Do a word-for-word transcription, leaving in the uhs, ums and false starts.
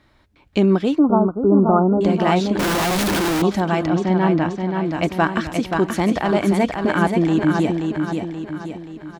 Im Regenwald stehen Bäume der gleichen Kilometer weit auseinander. Etwa achtzig Prozent aller Insektenarten leben hier.